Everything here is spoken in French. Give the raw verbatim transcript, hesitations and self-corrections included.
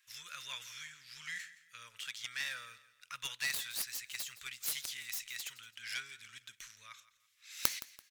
avoir vu, voulu, euh, entre guillemets, euh, aborder ce, ces, ces questions politiques et ces questions de, de jeu et de lutte de pouvoir.